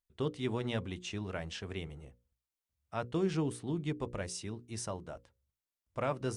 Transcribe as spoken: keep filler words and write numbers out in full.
тот его не обличил раньше времени. О той же услуге попросил и солдат. Правда,